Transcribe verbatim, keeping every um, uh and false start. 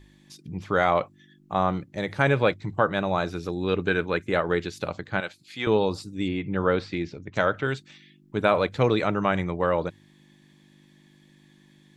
throughout. Um, and it kind of like compartmentalizes a little bit of like the outrageous stuff. It kind of fuels the neuroses of the characters without like totally undermining the world.